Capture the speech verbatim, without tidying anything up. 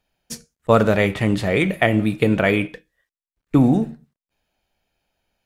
for the right hand side, and we can write two